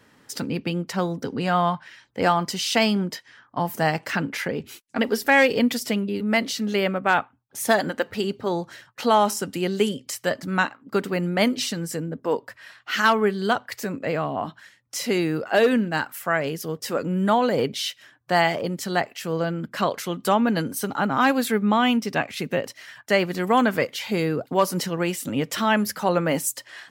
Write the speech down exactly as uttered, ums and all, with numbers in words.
constantly being told that we are, they aren't ashamed of their country. And it was very interesting. You mentioned, Liam, about certain of the people, class of the elite that Matt Goodwin mentions in the book, how reluctant they are to own that phrase or to acknowledge their intellectual and cultural dominance. And, and I was reminded, actually, that David Aaronovitch, who was until recently a Times columnist,